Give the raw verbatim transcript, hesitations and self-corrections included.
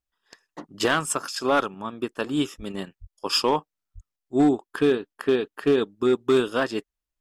Жан сакчылар Мамбеталиев менен кошо У К К К Б Бга жетти.